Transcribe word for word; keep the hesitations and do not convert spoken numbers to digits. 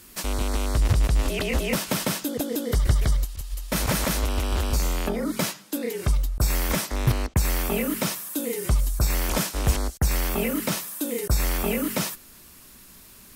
You, you. You lose. You lose. You lose. You